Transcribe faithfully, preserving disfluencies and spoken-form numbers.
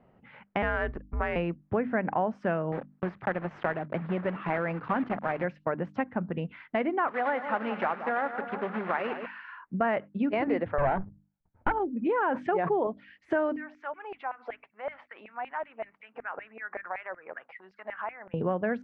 And my boyfriend also was part of a startup, and he had been hiring content writers for this tech company. And I did not realize how many jobs there are for people who write, but you Dan can... did it for a while. Oh, yeah, so yeah. cool. So there's so many jobs like this that you might not even think about. Maybe you're a good writer, but you're like, who's going to hire me? Well, there's